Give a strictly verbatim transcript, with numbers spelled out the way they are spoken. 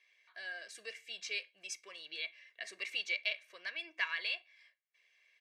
uh, superficie disponibile. La superficie è fondamentale